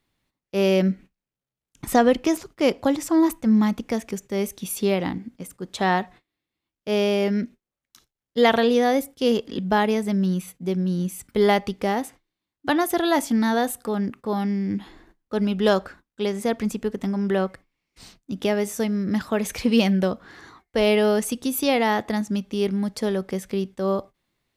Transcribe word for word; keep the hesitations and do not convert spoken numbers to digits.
Eh, saber qué es lo que, cuáles son las temáticas que ustedes quisieran escuchar. Eh, la realidad es que varias de mis, de mis pláticas van a ser relacionadas con, con, con mi blog. Les decía al principio que tengo un blog y que a veces soy mejor escribiendo, pero sí quisiera transmitir mucho de lo que he escrito